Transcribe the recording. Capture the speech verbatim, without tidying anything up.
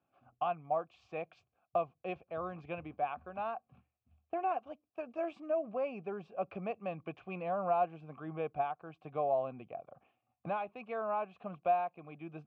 on March sixth of if Aaron's going to be back or not. They're not like there, there's no way there's a commitment between Aaron Rodgers and the Green Bay Packers to go all in together. Now I think Aaron Rodgers comes back and we do this